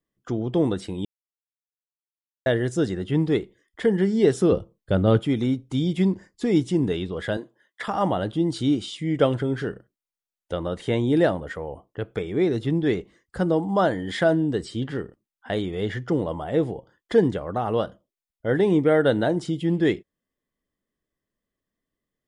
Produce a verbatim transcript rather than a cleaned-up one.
主动的请缨，带着自己的军队，趁着夜色赶到距离敌军最近的一座山，插满了军旗，虚张声势。等到天一亮的时候，这北魏的军队看到漫山的旗帜，还以为是中了埋伏，阵脚大乱。而另一边的南齐军队